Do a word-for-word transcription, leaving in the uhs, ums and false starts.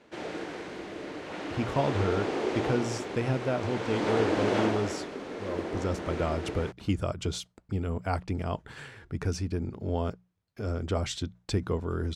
he called her because they had that whole date where Bodhi was, well, possessed by Dodge, but he thought just, you know, acting out because he didn't want uh, Josh to take over his